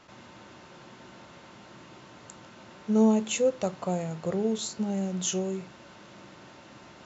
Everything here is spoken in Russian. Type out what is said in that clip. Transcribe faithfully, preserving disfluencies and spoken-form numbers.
ну а че такая грустная джой